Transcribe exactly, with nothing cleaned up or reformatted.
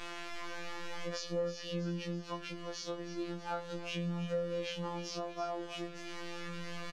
Explore the human gene function by studying the impact of gene regulation on cell biology.